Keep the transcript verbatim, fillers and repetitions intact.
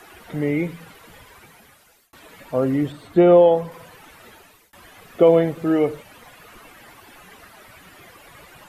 me? Are you still going through a